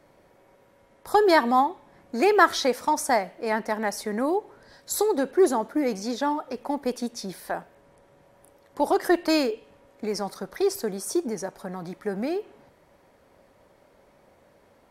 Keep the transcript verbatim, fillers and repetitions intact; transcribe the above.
Premièrement, les marchés français et internationaux sont de plus en plus exigeants et compétitifs. Pour recruter, les entreprises sollicitent des apprenants diplômés